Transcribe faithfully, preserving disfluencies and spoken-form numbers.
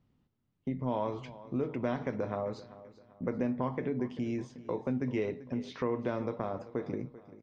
He paused, looked back at the house, but then pocketed the keys, opened the gate, and strode down the path quickly.